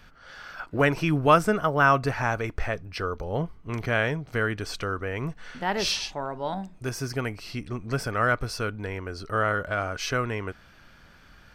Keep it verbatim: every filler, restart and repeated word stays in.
When he wasn't allowed to have a pet gerbil, okay, very disturbing. That is Sh- horrible. This is going to keep... Listen, our episode name is... Or our uh, show name is...